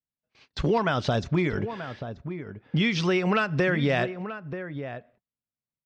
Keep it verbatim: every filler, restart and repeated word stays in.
It's warm outside. It's weird. It's warm outside. It's weird. Usually, and we're not there Usually, yet. And we're not there yet.